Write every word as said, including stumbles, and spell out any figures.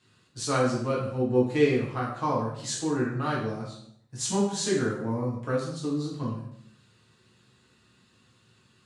Besides a buttonhole bouquet and a high collar, he sported an eyeglass and smoked a cigarette while in the presence of his opponent.